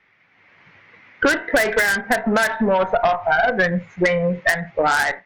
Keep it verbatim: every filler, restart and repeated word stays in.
Good playgrounds have much more to offer than swings and slides.